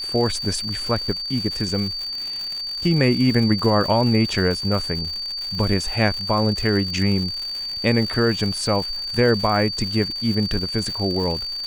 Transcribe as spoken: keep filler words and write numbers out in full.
force this reflective egotism. He may even regard all nature as nothing but his half-voluntary dream, and encourage himself thereby to give even to the physical world